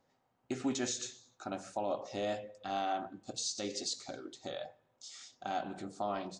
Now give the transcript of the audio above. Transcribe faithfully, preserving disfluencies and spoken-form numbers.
If we just kind of follow up here um, and put status code here, uh, we can find